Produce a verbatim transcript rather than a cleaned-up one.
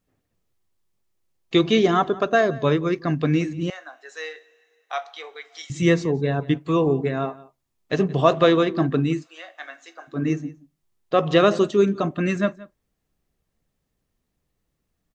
क्योंकि यहाँ पे पता है बड़ी बड़ी कंपनीज भी है ना, जैसे आपकी हो गई टीसीएस हो गया, विप्रो हो गया, ऐसे बहुत बड़ी बड़ी कंपनीज भी है, एमएनसी कंपनीज। तो आप जरा सोचो इन कंपनीज में